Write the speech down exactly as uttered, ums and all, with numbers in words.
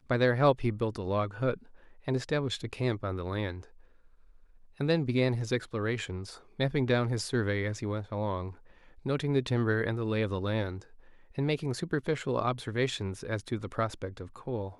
By their help he built a log hut and established a camp on the land, and then began his explorations, mapping down his survey as he went along, noting the timber and the lay of the land, and making superficial observations as to the prospect of coal.